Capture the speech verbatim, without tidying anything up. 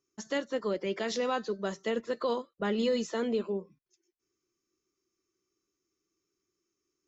Aztertzeko eta ikasle batzuk baztertzeko balio izan digu.